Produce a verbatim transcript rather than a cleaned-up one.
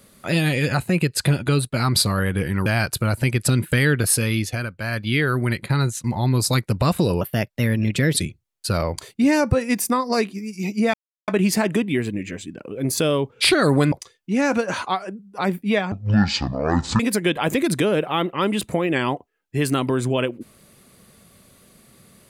And I think it's it goes back. I'm sorry to interrupt, but I think it's unfair to say he's had a bad year when it kind of is almost like the Buffalo effect there in New Jersey. So yeah, but it's not like yeah, but he's had good years in New Jersey though, and so sure when yeah, but I, I yeah, listen, I think it's a good. I think it's good. I'm I'm just pointing out his numbers. What it